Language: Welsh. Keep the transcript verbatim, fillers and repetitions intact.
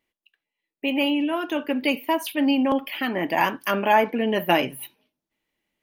Bu'n aelod o Gymdeithas Frenhinol Canada am rai blynyddoedd.